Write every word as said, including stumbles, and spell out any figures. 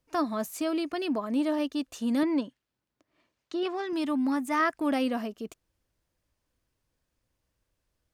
त हँस्यौली पनि भनिरहेकी थिइनन् नि, केवल मेरो मजाक उडाइरहेकी थिइन्।